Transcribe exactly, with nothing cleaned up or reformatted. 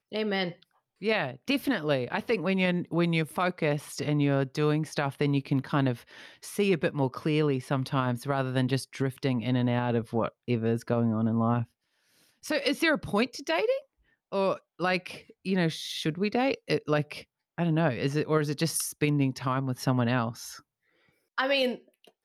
Amen. Yeah, definitely. I think when you're when you're focused and you're doing stuff, then you can kind of see a bit more clearly sometimes, rather than just drifting in and out of whatever is going on in life. So, is there a point to dating, or like, you know, should we date? It, like, I don't know. Is it, or is it just spending time with someone else? I mean,